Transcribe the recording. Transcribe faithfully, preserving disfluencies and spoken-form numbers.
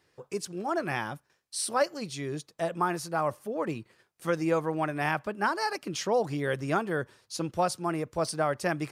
It's one and a half, slightly juiced at minus a dollar forty for the over one and a half, but not out of control here. The under, some plus money at plus a dollar ten.